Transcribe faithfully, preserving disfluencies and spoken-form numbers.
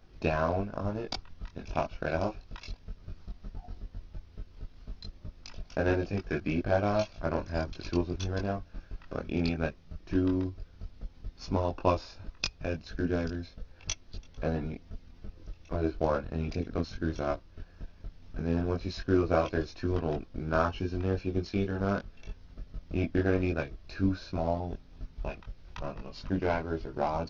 down on it, it pops right off. And then to take the D-pad off, I don't have the tools with me right now, but you need like two small plus head screwdrivers, and then you, or just one, and you take those screws out. And then once you screw those out, there's two little notches in there, if you can see it or not. You, you're going to need like two small, like, I don't know, screwdrivers or rods